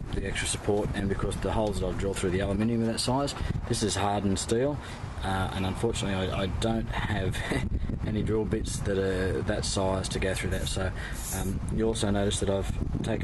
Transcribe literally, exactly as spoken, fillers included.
the extra support, and because the holes that I've drilled through the aluminium are that size. This is hardened steel, uh, and unfortunately I, I don't have any drill bits that are that size to go through that. So um, you also notice that I've taken